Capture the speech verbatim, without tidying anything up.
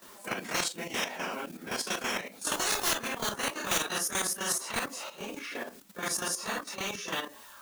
And trust me, you haven't missed a thing. So what I want people to think about is there's this temptation. There's this temptation